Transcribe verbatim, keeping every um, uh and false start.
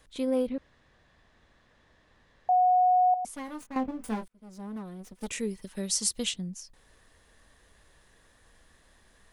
She laid her satisfied himself with his own eyes of the truth of her suspicions.